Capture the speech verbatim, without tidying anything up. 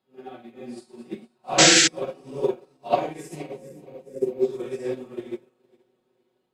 ఆరోగ్య